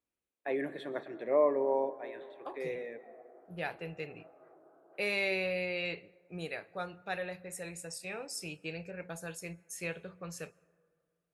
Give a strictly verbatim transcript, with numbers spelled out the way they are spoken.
Hay unos que son gastroenterólogos, hay otros Ok, que... ya te entendí. Eh, mira, cuan- para la especialización, sí, tienen que repasar cien- ciertos conceptos